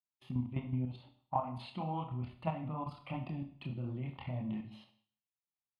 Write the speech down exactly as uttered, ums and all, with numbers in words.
venues are installed with tables catered to the left-handers.